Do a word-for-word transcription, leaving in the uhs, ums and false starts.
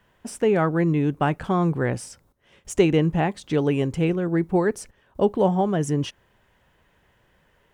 they are renewed by Congress. State Impact's Jillian Taylor reports Oklahoma's insurance